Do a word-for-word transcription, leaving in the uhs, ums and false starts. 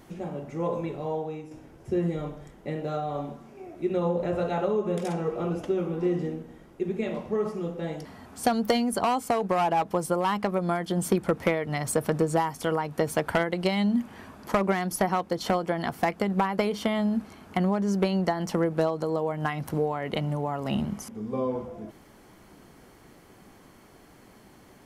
He kind of drove me always to him. And, um, you know, as I got older and kind of understood religion, it became a personal thing. Some things also brought up was the lack of emergency preparedness if a disaster like this occurred again, programs to help the children affected by Daishin, and what is being done to rebuild the lower ninth Ward in New Orleans. The love